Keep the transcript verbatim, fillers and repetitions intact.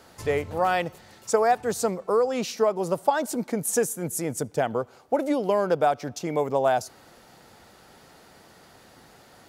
State. Ryan, so after some early struggles to find some consistency in September, what have you learned about your team over the last